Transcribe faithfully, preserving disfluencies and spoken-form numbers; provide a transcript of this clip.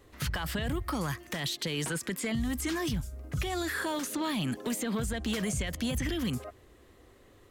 В кафе «Руккола». Та ще й за спеціальною ціною. Келих Хаус Вайн. Усього за п'ятдесят п'ять гривень.